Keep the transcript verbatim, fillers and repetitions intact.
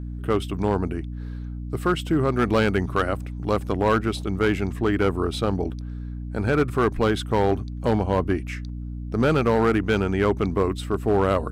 coast of Normandy. The first two hundred landing craft left the largest invasion fleet ever assembled and headed for a place called Omaha Beach. The men had already been in the open boats for four hours.